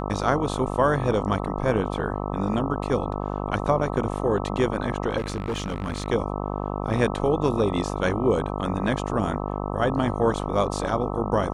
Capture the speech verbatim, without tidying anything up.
As I was so far ahead of my competitor in the number killed, I thought I could afford to give an extra exhibition of my skill. I had told the ladies that I would, on the next run, ride my horse without saddle or bridle.